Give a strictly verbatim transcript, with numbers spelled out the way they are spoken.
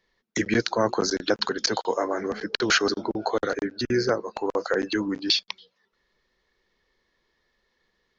ibyo twakoze byatweretse ko abantu bafite ubushobozi bwo gukora ibyiza bakubaka igihugu gishya